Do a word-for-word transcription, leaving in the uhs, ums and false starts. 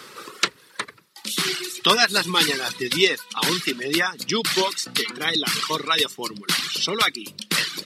Todas las mañanas de diez a once y media, Jukebox te trae la mejor radio fórmula. Solo aquí,